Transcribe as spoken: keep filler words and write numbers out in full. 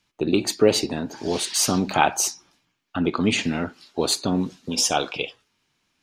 The league's president was Sam Katz and the commissioner was Tom Nissalke.